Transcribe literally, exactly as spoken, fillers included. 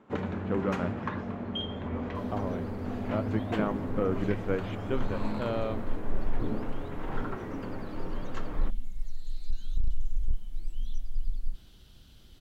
Čau, Dané. Ahoj. A řekni nám, kde seš. Dobře. Uh...